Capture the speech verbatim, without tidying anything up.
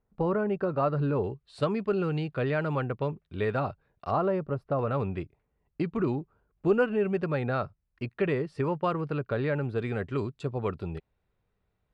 పౌరాణిక గాథల్లో సమీపంలోని కళ్యాణ మండపం లేదా ఆలయ ప్రస్తావన ఉంది, ఇప్పుడు పునర్నిర్మితమైనా ఇక్కడే శివపార్వతుల కళ్యాణం జరిగినట్లు చెప్పబడుతుంది.